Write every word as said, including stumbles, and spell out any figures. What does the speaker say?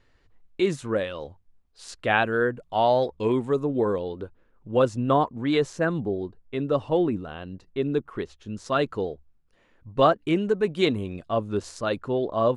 Israel, scattered all over the world, was not reassembled in the Holy Land in the Christian cycle, but in the beginning of the cycle of